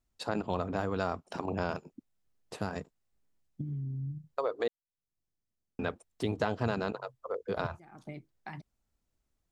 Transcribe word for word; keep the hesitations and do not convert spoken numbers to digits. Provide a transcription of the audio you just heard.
ชันของเราได้เวลาทำงานใช่อืมก็แบบไม่แบบจริงจังขนาดนั้นนะครับก็แบบเอออ่านจะเอาไปอ่าน